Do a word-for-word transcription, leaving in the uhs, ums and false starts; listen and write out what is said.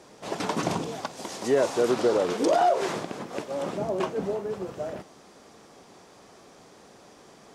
Yes, every bit of it.